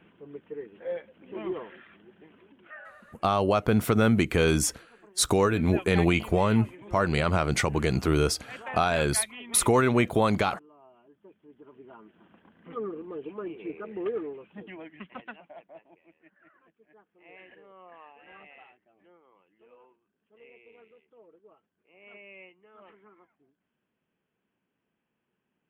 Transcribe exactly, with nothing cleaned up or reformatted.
Uh, weapon for them because scored in in week one. Pardon me, I'm having trouble getting through this. Uh, scored in week one, got.